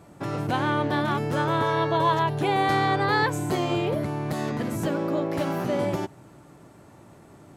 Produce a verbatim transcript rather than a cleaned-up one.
If I'm not blind, why can't I see that a circle can fit?